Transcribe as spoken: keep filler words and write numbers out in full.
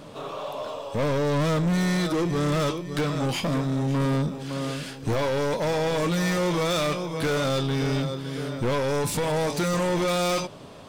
يا حميد بحق محمد يا آلي بحق علي يا فاطر بحق